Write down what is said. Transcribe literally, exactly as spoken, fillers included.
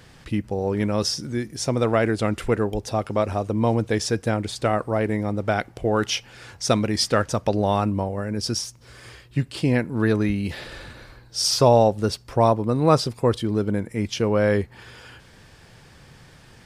people. You know, some of the writers on Twitter will talk about how the moment they sit down to start writing on the back porch, somebody starts up a lawnmower, and it's just, you can't really solve this problem unless, of course, you live in an H O A.